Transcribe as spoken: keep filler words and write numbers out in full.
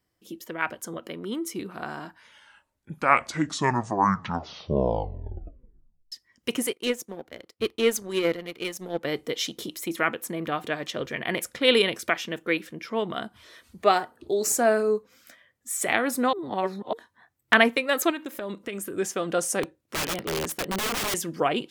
keeps the rabbits and what they mean to her, that takes on a very different... Because it is morbid. It is weird and it is morbid that she keeps these rabbits named after her children. And it's clearly an expression of grief and trauma. But also, Sarah's not wrong. And I think that's one of the film things that this film does so brilliantly, is that no one is right